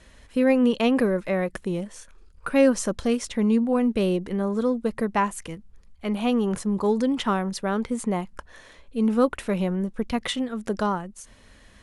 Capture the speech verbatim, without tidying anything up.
Fearing the anger of Erechtheus, Creusa placed her newborn babe in a little wicker basket, and hanging some golden charms round his neck, invoked for him the protection of the gods.